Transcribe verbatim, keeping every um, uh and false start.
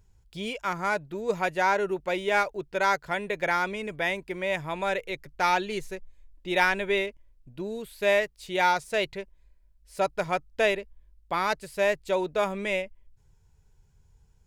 की अहाँ दू हजार रुपैआ उत्तराखण्ड ग्रामीण बैङ्क मे हमर एकतालीस, तिरानबे, दू सए छिआसठि, सतहत्तरि, पाँच सए चौदहमे